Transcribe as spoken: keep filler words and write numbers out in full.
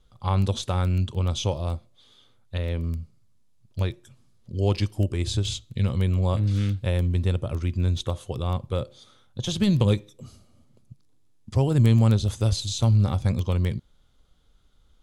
understand on a sort of um, like logical basis, you know what I mean? Like, mm-hmm. um, been doing a bit of reading and stuff like that, but it's just been like, probably the main one is if this is something that I think is going to make